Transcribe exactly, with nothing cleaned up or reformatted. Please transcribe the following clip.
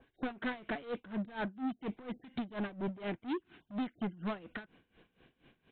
संख्या एका एक हजार दुईशे पैंसठी जना विद्यार्थी दीक्षित भएका